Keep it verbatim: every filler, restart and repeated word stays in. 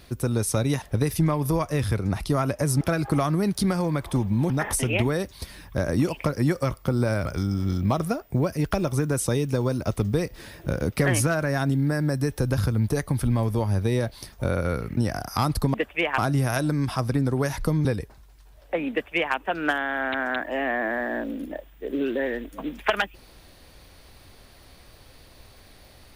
الصريح هذا في موضوع آخر نحكيه على أزمة. نقرأ لك العنوان كما هو مكتوب: نقص الدواء يؤرق المرضى ويقلق زاد الصيادلة والأطباء. كوزارة يعني ما مدى التدخل متاعكم في الموضوع هذايا؟ عندكم عليها علم، حاضرين رواحكم لا لا؟ أي بالطبيعة ثم الفارماسي